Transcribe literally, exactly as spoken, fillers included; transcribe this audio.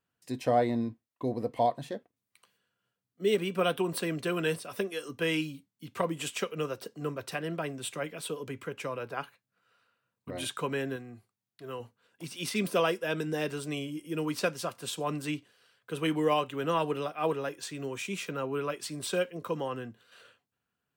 to try and go with a partnership? Maybe, but I don't see him doing it. I think it'll be, he'd probably just chuck another t- number ten in behind the striker, so it'll be Pritchard or Dak. Would right. just come in and, you know, he, he seems to like them in there, doesn't he? You know, we said this after Swansea, because we were arguing, oh, I would have I would have liked to see Oshish, and I would have liked to see Sirkin come on, and